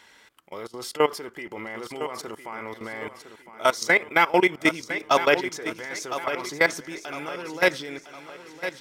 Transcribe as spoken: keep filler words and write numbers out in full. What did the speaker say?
Well, let's, let's throw it to the people, man. Let's move on to the finals, man. Uh, Saint, not only did he be a legend to advance to the finals, he has to be another legend